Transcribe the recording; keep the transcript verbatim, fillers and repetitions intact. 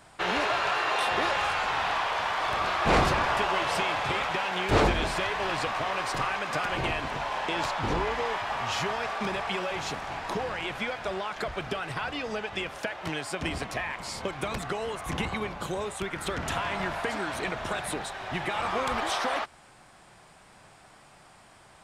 Tactic we've seen Pete Dunne use to disable his opponents time and time again is brutal joint manipulation. Corey, if you have to lock up with Dunne, how do you limit the effectiveness of these attacks? Look, Dunne's goal is to get you in close so he can start tying your fingers into pretzels. You've got to hold him at strike.